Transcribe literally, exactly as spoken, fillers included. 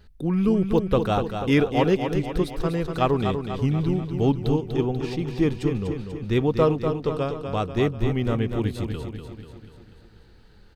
কুল্লু উপত্যকা এর অনেক তীর্থস্থানের কারণে হিন্দু, বৌদ্ধ এবং শিখদের জন্য দেবতার উপত্যকা বা দেবভূমি নামে পরিচিত।